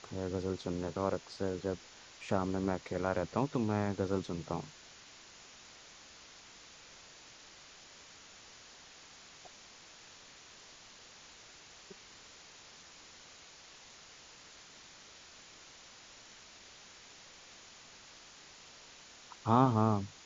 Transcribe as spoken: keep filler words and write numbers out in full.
है गज़ल सुनने का, और अक्सर जब शाम में मैं अकेला रहता हूँ तो मैं गज़ल सुनता हूँ। हाँ हाँ।